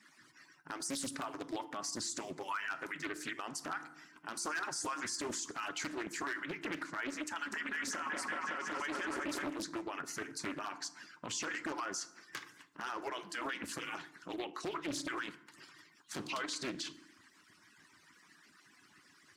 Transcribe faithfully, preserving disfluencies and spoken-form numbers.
Um, so this was part of the Blockbuster store buyout that we did a few months back. Um, so they are slowly still uh, trickling through. We did get a crazy ton of D V D sales over the weekend. This one was a good one at thirty-two bucks. I'll show you guys uh, what I'm doing for, or what Courtney's doing for postage.